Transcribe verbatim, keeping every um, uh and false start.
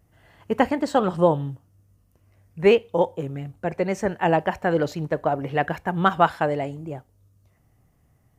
Esta gente son los D O M, D O M, pertenecen a la casta de los intocables, la casta más baja de la India.